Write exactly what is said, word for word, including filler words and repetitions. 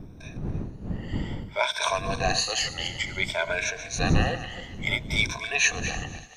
وقتی خانم دستاشون اینجوری به کمرشون میزنن یعنی دیوونه شدن.